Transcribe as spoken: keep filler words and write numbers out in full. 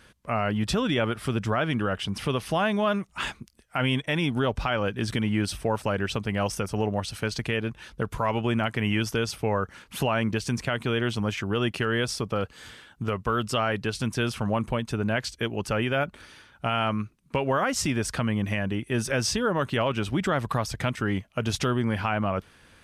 uh, utility of it for the driving directions. For the flying one, I mean, any real pilot is going to use ForeFlight or something else that's a little more sophisticated. They're probably not going to use this for flying distance calculators unless you're really curious. So the the bird's eye distances from one point to the next, it will tell you that. Um, but where I see this coming in handy is as C R M archaeologists, we drive across the country a disturbingly high amount of